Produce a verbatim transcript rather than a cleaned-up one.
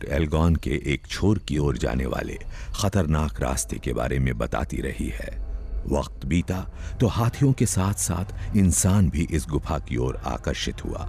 एल्गॉन के एक छोर की ओर जाने वाले खतरनाक रास्ते के बारे में बताती रही है। वक्त बीता तो हाथियों के साथ साथ इंसान भी इस गुफा की ओर आकर्षित हुआ।